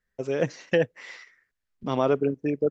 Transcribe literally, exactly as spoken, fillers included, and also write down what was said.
से हमारे प्रिंसिपल